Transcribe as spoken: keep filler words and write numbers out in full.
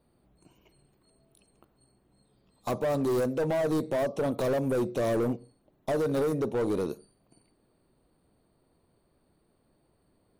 அப்ப அங்கு எந்த மாதிரி பாத்திரம் கலம் வைத்தாலும் அது நிறைந்து போகிறது.